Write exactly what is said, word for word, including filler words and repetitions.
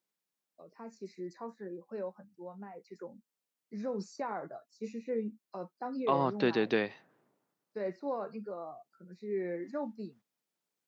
呃，它其实超市里会有很多卖这种肉馅儿的，其实是呃当地人哦，用来对对对，对做那个可能是肉饼